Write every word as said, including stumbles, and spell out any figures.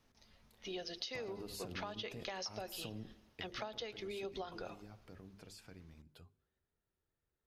The other two were Project Gas Buggy and Project Rio Blanco. Per un trasferimento.